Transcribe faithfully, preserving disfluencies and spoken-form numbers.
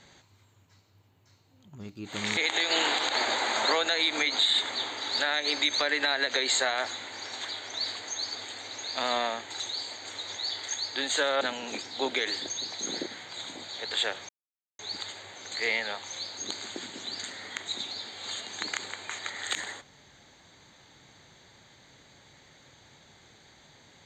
Makikita mo. Ito yung raw na image na hindi pa rin nalagay sa uh, dun sa ng Google. Ito siya. Okay, no.